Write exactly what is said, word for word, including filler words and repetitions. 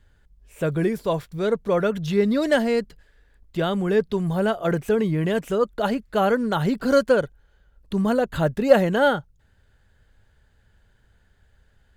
सगळी software product genuine आहेत, त्यामुळे तुम्हाला अडचण येण्याचं काही कारण नाही खरंतर. तुम्हाला खात्री आहे ना?